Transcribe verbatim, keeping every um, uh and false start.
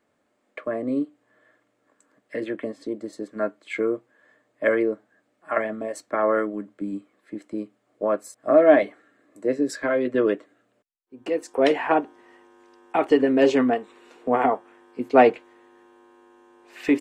twenty. As you can see, this is not true. A real R M S power would be fifty watts. Alright, this is how you do it. It gets quite hot after the measurement. Wow, it's like